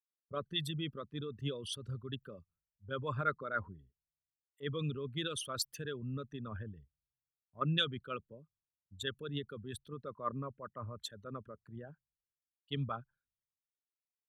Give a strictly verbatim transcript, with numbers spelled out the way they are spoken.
ପ୍ରତିଜୀବୀ ପ୍ରତିରୋଧୀ ଔଷଧଗୁଡ଼ିକ ବ୍ୟବହାର କରାହୁଏ ଏବଂ ରୋଗୀର ସ୍ୱାସ୍ଥ୍ୟରେ ଉନ୍ନତି ନହେଲେ ଅନ୍ୟ ବିକଳ୍ପ ଯେପରି ଏକ ବିସ୍ତୃତ କର୍ଣ୍ଣପଟହ ଛେଦନ ପ୍ରକ୍ରିୟା କିମ୍ବା